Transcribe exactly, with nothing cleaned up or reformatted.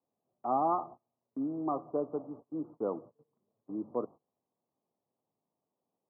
há uma certa distinção. E, por